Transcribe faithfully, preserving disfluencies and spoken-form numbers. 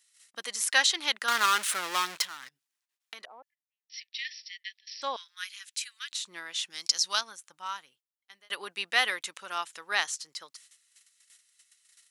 But the discussion had gone on for a long time, and all suggested that the soul might have too much nourishment as well as the body, and that it would be better to put off the rest until t-